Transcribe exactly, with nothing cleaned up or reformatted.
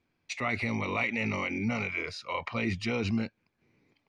strike him with lightning or none of this, or place judgment